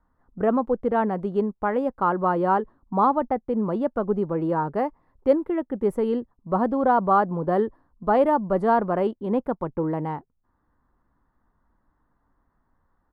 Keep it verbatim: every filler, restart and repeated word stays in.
பிரம்மபுத்திரா நதியின் பழைய கால்வாயால் மாவட்டத்தின் மையப்பகுதி வழியாக தென்கிழக்கு திசையில் பஹதூராபாத் முதல் பைராப் பஜார் வரை இணைக்கப்பட்டுள்ளன.